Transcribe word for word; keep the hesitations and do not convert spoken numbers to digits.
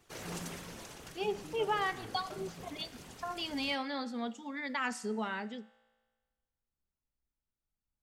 诶，对吧？你当地肯定当地肯定也有那种什么驻日大使馆啊，就